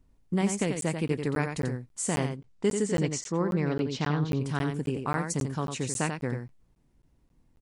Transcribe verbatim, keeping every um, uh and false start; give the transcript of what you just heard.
NYSCA Executive Director, said, "This is an extraordinarily challenging time for the arts and culture sector.